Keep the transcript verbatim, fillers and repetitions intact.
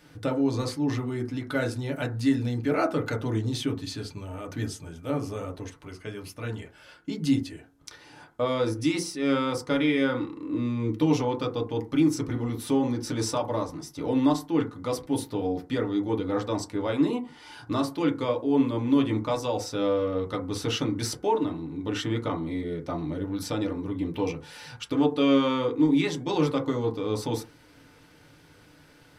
того, заслуживает ли казни отдельный император, который несет, естественно, ответственность, да, за то, что происходило в стране, и дети. Здесь, скорее, тоже вот этот вот принцип революционной целесообразности. Он настолько господствовал в первые годы гражданской войны, настолько он многим казался как бы совершенно бесспорным, большевикам и там, революционерам другим тоже, что вот, ну, есть, был уже такой вот соус.